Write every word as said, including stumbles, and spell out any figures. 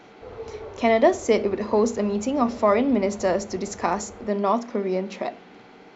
Canada said it would host a meeting of foreign ministers to discuss the North Korean threat